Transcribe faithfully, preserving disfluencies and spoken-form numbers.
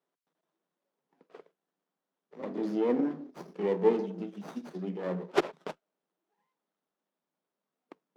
La deuxième, que la baisse du déficit se dégrade.